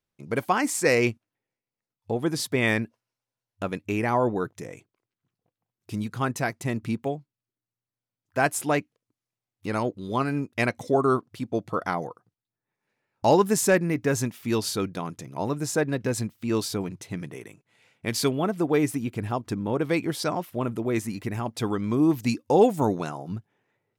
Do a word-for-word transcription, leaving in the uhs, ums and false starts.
But if I say, over the span of an eight-hour workday, can you contact ten people? That's like, you know, one and a quarter people per hour. All of a sudden, it doesn't feel so daunting. All of a sudden, it doesn't feel so intimidating. And so one of the ways that you can help to motivate yourself, one of the ways that you can help to remove the overwhelm